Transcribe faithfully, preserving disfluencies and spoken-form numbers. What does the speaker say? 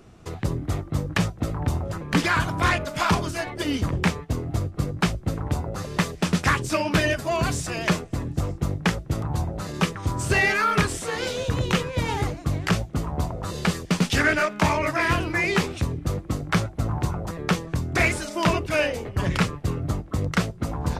We gotta fight the powers that be. Got so many voices staying on the scene, yeah. Giving up all around me. Faces full of pain.